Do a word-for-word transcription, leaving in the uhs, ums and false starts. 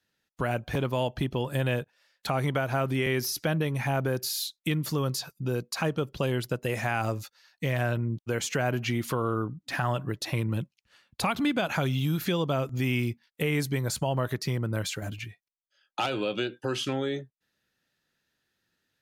Brad Pitt of all people in it, talking about how the A's spending habits influence the type of players that they have and their strategy for talent retainment. Talk to me about how you feel about the A's being a small market team and their strategy. I love it personally.